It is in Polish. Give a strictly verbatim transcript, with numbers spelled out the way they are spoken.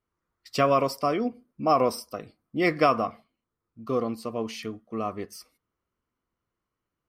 Chciała rozstaju? Ma rozstaj, niech gada! Gorącował się kulawiec.